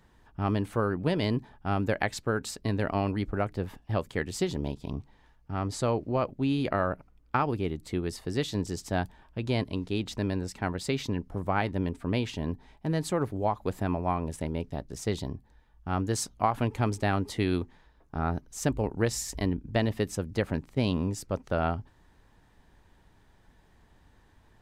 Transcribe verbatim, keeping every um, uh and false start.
Um, and for women, um, they're experts in their own reproductive healthcare decision-making. Um, so what we are obligated to as physicians is to, again, engage them in this conversation and provide them information and then sort of walk with them along as they make that decision. Um, this often comes down to uh, simple risks and benefits of different things, but the